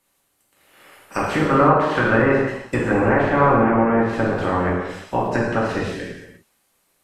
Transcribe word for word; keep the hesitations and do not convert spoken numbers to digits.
Tucumán today is the National Memory Cemetery of the Pacific.